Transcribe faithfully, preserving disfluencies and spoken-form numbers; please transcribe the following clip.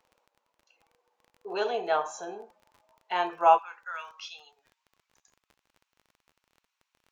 Willie Nelson, and Robert Earl Keen.